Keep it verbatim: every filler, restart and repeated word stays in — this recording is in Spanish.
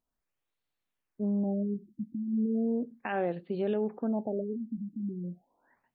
No, no, a ver, si yo le busco una palabra,